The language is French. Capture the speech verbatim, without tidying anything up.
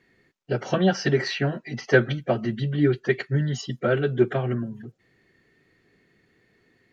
La première sélection est établie par des bibliothèques municipales de par le monde.